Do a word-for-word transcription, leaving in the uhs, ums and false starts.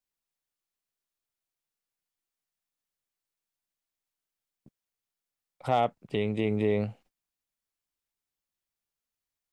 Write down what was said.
ครับจริงจริงจริง